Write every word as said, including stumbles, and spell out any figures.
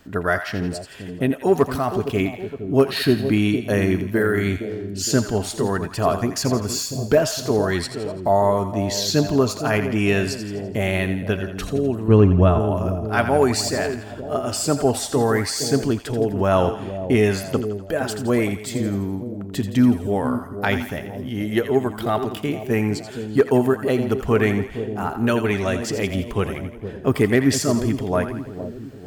directions and overcomplicate what should be a very simple story to tell. I think some of the best stories are the simplest ideas and that are told really well. Uh, I've always said uh, a simple story simply told well is the best way to to do horror, I think. You, you overcomplicate things, you over egg the pudding. Uh, nobody likes eggy pudding. Okay, maybe some people like